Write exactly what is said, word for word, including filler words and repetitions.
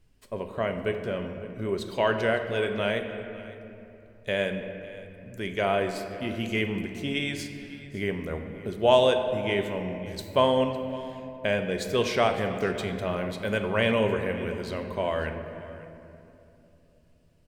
of a crime victim who was carjacked late at night, and the guys, he, he gave him the keys, he gave him their, his wallet, he gave him his phone, and they still shot him thirteen times and then ran over him with his own car. And